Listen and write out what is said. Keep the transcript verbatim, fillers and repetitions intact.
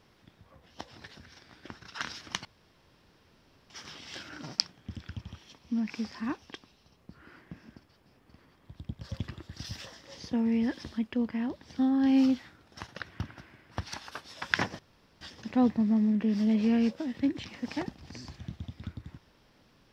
Like his hat. Sorry, that's my dog outside. I told my mum I'm doing a video, but I think she forgets.